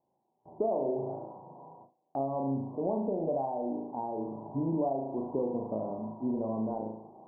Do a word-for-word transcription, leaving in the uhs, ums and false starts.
So, um, the one thing that I, I do like with Still Confirmed, even though I'm not a